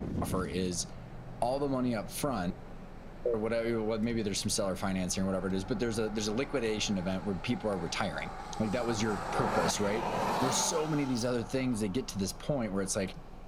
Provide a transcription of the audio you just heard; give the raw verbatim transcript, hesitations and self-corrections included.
offer is all the money up front, or whatever. What maybe there's some seller financing or whatever it is, but there's a there's a liquidation event where people are retiring. Like that was your purpose, right? There's so many of these other things that get to this point where it's like,